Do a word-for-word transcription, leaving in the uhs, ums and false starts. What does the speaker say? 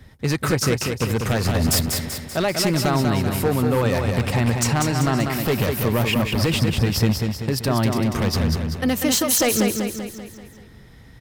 is a critic of the president. Alexei Navalny, the former lawyer who became a talismanic figure for Russian opposition to Putin, has died in prison. An official statement.